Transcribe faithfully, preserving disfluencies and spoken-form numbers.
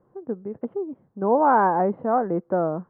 want to bathe actually no what I shower later